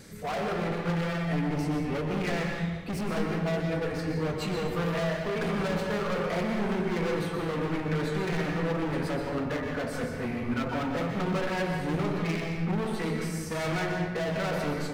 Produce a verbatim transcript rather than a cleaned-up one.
File available है, NDC working है, किसी मार्केट में अगर इसकी कोई अच्छी ऑफर है, कोई इन्वेस्टर और एनी यूजर भी अगर इसको लोगों में इंटरेस्टेड है तो वो भी मेरे साथ कॉन्टैक्ट कर सकते हैं। मेरा कॉन्टैक्ट नंबर है zero three to six seven tetra six